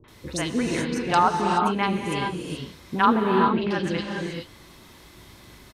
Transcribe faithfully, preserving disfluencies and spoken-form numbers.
Present readers Dog Weekly Magazine. Nominated because of